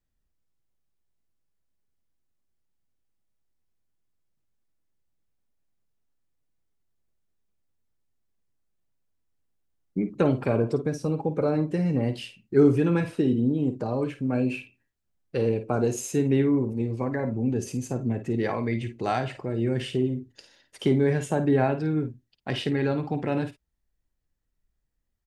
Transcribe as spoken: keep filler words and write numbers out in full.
Então, cara, eu tô pensando em comprar na internet. Eu vi numa feirinha e tal, mas é, parece ser meio, meio vagabundo, assim, sabe? Material meio de plástico. Aí eu achei, fiquei meio ressabiado, achei melhor não comprar na.